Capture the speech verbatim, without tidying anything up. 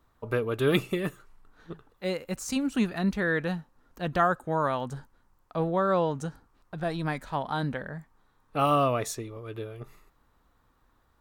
what bit we're doing here. It, it seems we've entered a dark world, a world that you might call under. Oh, I see what we're doing.